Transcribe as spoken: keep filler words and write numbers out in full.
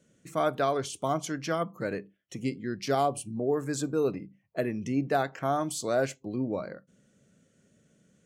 five dollars sponsored job credit to get your jobs more visibility at Indeed.com slash Blue Wire.